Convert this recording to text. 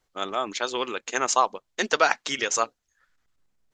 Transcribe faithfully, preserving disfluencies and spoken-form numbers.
لا مش عايز اقول لك، هنا صعبه. انت بقى احكي لي يا صاحبي.